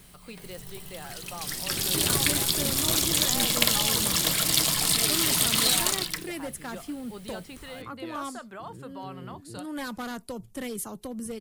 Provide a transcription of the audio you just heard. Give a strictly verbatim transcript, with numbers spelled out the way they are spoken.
Skit i det, stryk det här. Bam. Credeți că a fi un top. Och jag tyckte det, det var så bra för barnen också. Nu neapărat top trei sau top zece.